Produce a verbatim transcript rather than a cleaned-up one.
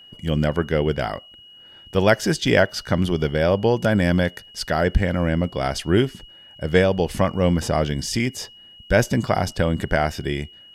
you'll never go without. The Lexus G X comes with available dynamic sky panorama glass roof, available front row massaging seats, best-in-class towing capacity,